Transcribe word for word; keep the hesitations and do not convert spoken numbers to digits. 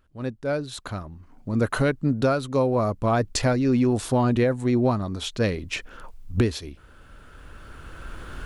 When it does come, when the curtain does go up, I tell you, you'll find everyone on the stage busy.